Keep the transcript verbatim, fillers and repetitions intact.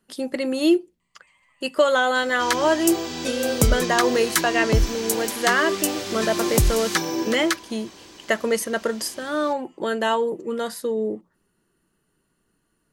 que imprimir e colar lá na ordem e mandar o meio de pagamento no WhatsApp, mandar para a pessoa, né, que está começando a produção, mandar o, o nosso